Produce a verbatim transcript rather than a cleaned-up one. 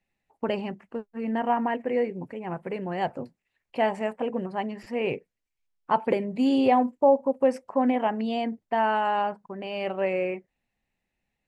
Por ejemplo, pues hay una rama del periodismo que se llama periodismo de datos, que hace hasta algunos años se aprendía un poco pues con herramientas, con R,